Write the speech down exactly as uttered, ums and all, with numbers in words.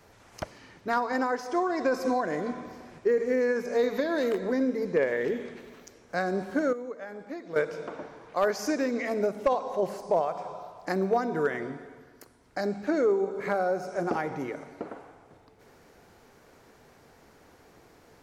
Now, in our story this morning, it is a very windy day, and Pooh and Piglet are sitting in the thoughtful spot and wondering, and Pooh has an idea.